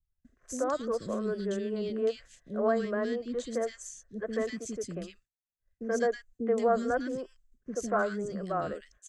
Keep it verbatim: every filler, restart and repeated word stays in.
Scott was on a journey and gave away money just as the fancy took him, so that there was nothing surprising about it.